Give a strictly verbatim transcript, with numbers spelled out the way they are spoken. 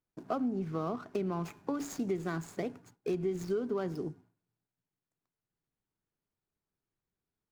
omnivore et mange aussi des insectes et des œufs d'oiseaux.